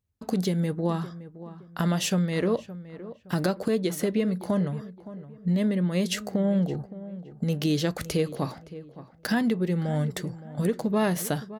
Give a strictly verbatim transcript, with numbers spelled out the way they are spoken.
kugyemebwa amashomero agakwegyesa eby'emikono n'emirimo y'ekikungu nigiija kuteekwaho kandi buri muntu orikubaasa